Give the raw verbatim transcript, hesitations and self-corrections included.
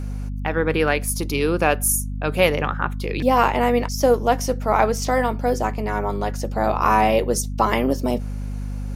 everybody likes to do, that's okay. They don't have to. Yeah. And I mean, so Lexapro, I was started on Prozac and now I'm on Lexapro. I was fine with my